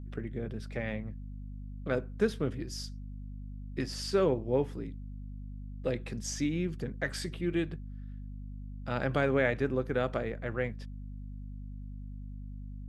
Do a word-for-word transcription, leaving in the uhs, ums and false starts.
pretty good as Kang. Uh, this movie is is so woefully like conceived and executed. Uh, and by the way, I did look it up. I, I ranked